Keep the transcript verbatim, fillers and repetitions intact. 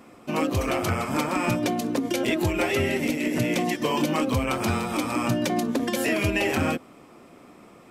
Magora ah Ikola eh eh eh Magora ah